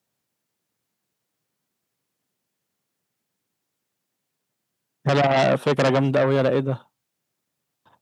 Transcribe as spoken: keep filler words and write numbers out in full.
يلا فكرة جامدة أوي، يلا إيه ده؟